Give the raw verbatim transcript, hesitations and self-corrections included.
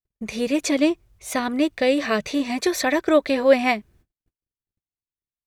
धीरे चलें। सामने कई हाथी हैं जो सड़क रोके हुए हैं।